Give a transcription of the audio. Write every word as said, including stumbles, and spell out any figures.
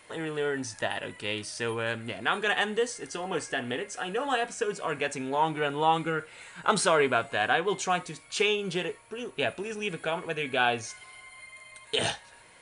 He learns that, okay? So, um, yeah, now I'm gonna end this. It's almost ten minutes. I know my episodes are getting longer and longer. I'm sorry about that. I will try to change it. Yeah, please leave a comment whether you guys... Yeah.